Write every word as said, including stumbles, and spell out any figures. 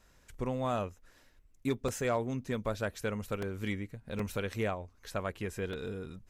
Por um lado, eu passei algum tempo a achar que isto era uma história verídica, era uma história real, que estava aqui a ser uh,